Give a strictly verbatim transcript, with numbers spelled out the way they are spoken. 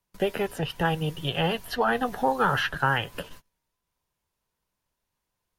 Entwickelt sich deine Diät zu einem Hungerstreik?